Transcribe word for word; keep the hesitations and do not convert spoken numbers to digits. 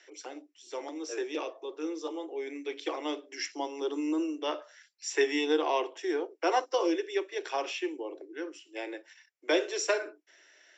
Sen zamanla evet. seviye atladığın zaman oyundaki ana düşmanlarının da seviyeleri artıyor. Ben hatta öyle bir yapıya karşıyım bu arada, biliyor musun? Yani bence sen